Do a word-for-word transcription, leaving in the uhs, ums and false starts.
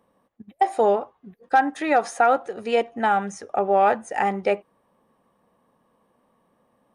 Therefore, the country of South Vietnam's awards and declarations